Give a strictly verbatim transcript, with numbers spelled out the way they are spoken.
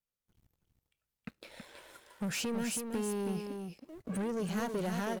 Well, she must, well, she must be, be really happy to have